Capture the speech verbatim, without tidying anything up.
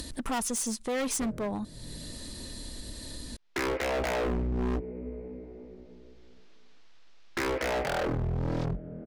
The process is very simple.